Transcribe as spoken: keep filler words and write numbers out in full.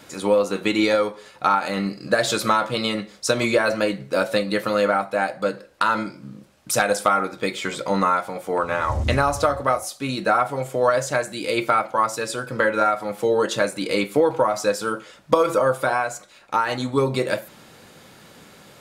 as well as the video, uh, and that's just my opinion. Some of you guys may uh, think differently about that, but I'm satisfied with the pictures on the iPhone four now. And now let's talk about speed. The iPhone four S has the A five processor compared to the iPhone four, which has the A four processor. Both are fast, uh, and you will get a